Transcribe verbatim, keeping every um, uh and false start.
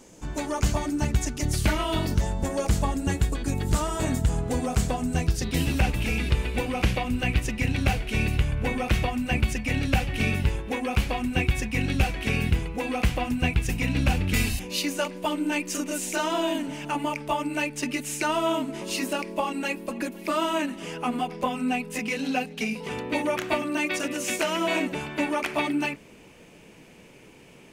We're up all night to get strong. We're up all night for good fun. We're up all night to get lucky. We're up all night to get lucky. We're up all night to get lucky. We're up all night to get lucky. We're up all night to get lucky. She's up all night to the sun. I'm up all night to get some. She's up all night for good fun. I'm up all night to get lucky. We're up all night to the sun. We're up all night.